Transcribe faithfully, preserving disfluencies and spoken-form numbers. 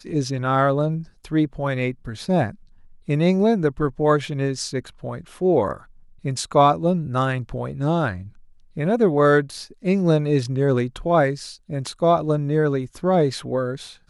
is in Ireland three point eight percent. In England, the proportion is six point four. In Scotland, nine point nine. In other words, England is nearly twice and Scotland nearly thrice worse